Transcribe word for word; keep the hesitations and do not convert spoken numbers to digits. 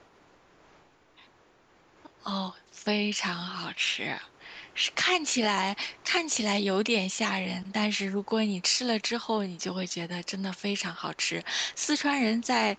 哦，非常好吃，是看起来看起来有点吓人，但是如果你吃了之后，你就会觉得真的非常好吃。四川人在